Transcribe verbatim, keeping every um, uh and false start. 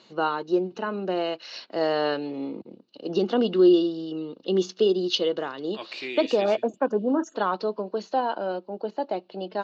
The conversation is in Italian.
di entrambe ehm, di entrambi i due i- emisferi cerebrali, Ok, sì, perché sì. è stato dimostrato con questa, eh, con questa tecnica